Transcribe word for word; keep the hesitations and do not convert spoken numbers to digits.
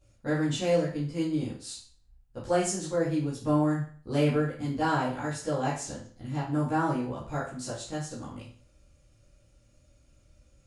Reverend Shaler continues, the places where he was born, labored, and died are still extant and have no value apart from such testimony.